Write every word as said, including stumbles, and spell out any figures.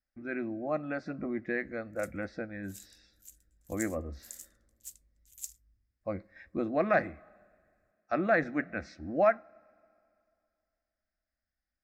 If there is one lesson to be taken, that lesson is forgive others. Okay. Because wallahi, Allah is witness. What